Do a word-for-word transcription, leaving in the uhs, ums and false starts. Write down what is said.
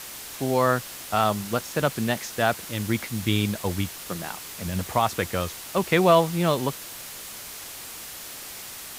for um, let's set up the next step and reconvene a week from now. And then the prospect goes, okay, well, you know, look,